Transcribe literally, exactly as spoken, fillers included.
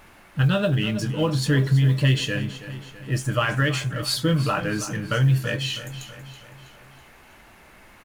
Another means of auditory communication is the vibration of swim bladders in bony fish.